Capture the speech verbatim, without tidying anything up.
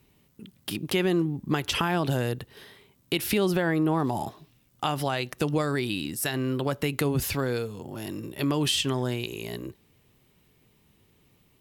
g- given my childhood, it feels very normal of like the worries and what they go through and emotionally. And